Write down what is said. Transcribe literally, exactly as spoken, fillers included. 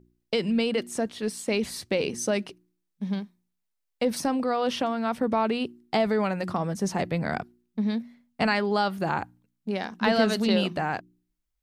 it made it such a safe space. Like, mm-hmm. if some girl is showing off her body, everyone in the comments is hyping her up. Mm-hmm. And I love that. Yeah, I love it too. Because we need that.